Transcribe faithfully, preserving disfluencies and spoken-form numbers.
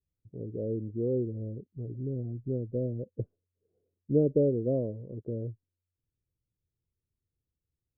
Like, I enjoy that. Like, no, it's not that. Not that at all, okay?